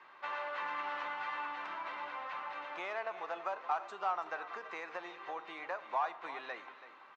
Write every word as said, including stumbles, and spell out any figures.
கேரள முதல்வர் அச்சுதானந்தருக்கு தேர்தலில் போட்டியிட வாய்ப்பு இல்லை.